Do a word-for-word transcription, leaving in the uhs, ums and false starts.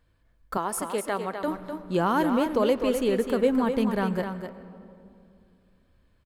காசு கேட்டா மட்டும் யாருமே தொலைபேசி எடுக்கவே மாட்டேங்கிறாங்க.